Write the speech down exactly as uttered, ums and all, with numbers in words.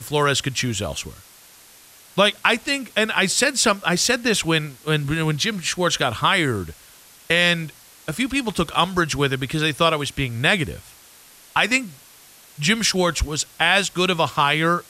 Flores could choose elsewhere. Like, I think, and I said some, I said this when, when, when Jim Schwartz got hired, and a few people took umbrage with it because they thought I was being negative. I think Jim Schwartz was as good of a hire